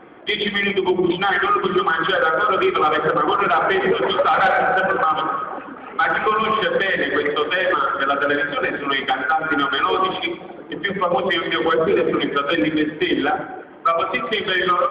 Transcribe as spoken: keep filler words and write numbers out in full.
dieci minuti dopo cucinare, non lo possiamo mangiare da quello dietro la vecchia, ma quello era peso tutta la ma chi conosce bene questo tema della televisione sono i cantanti neomelodici, i più famosi del mio quartiere sono i fratelli Mestella, famosissimi per il loro